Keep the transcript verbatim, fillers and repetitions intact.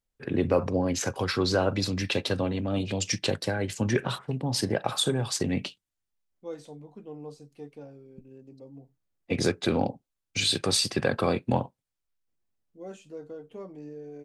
Les babouins, ils s'accrochent aux arbres, ils ont du caca dans les mains, ils lancent du caca, ils font du harcèlement, c'est des harceleurs, ces mecs. Ouais, ils sont beaucoup dans le lancer de caca, euh, les, les babous. Exactement. Je sais pas si t'es d'accord avec moi. Ouais, je suis d'accord avec toi, mais euh,